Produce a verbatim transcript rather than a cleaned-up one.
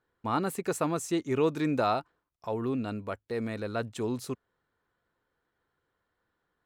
ಮಾನಸಿಕ ಸಮಸ್ಯೆ ಇರೋದ್ರಿಂದ ಅವ್ಳು ನನ್ ಬಟ್ಟೆ ಮೇಲೆಲ್ಲ ಜೊಲ್ಸು.